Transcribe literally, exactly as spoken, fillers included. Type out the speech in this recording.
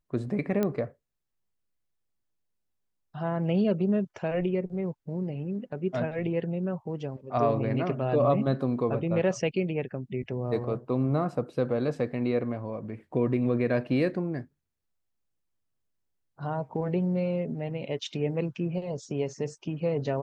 कुछ देख रहे हो क्या? हाँ नहीं, अभी मैं थर्ड ईयर में हूँ नहीं, अभी थर्ड अच्छा, ईयर में मैं हो जाऊंगा दो आओगे महीने ना? के तो बाद अब में। मैं तुमको अभी मेरा बताता हूँ। सेकेंड ईयर कंप्लीट हुआ देखो, हुआ। तुम ना सबसे पहले सेकंड ईयर में हो अभी, कोडिंग वगैरह की है तुमने? हाँ, कोडिंग में मैंने एच टी एम एल की है, सी एस एस की है,